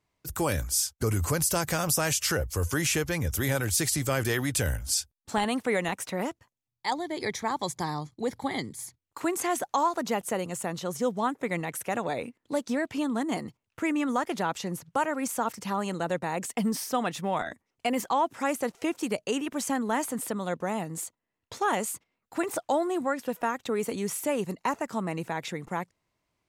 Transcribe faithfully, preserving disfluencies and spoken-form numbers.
with Quince. Go to quince.com slash trip for free shipping and three sixty-five day returns. Planning for your next trip? Elevate your travel style with Quince. Quince has all the jet-setting essentials you'll want for your next getaway, like European linen, premium luggage options, buttery soft Italian leather bags, and so much more. And is all priced at fifty to eighty percent less than similar brands. Plus, Quince only works with factories that use safe and ethical manufacturing practices.